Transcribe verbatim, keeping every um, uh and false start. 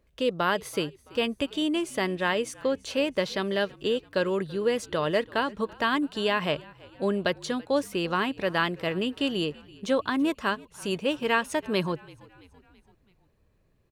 के बाद से केंटकी ने सनराइज़ को छह दशमलव एक करोड़ यूएस डॉलर का भुगतान किया है, उन बच्चों को सेवाएँ प्रदान करने के लिए जो अन्यथा सीधे हिरासत में होते।